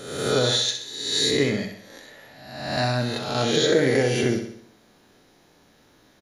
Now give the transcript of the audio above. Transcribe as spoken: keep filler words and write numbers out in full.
uh, steaming. And I'm just going to go through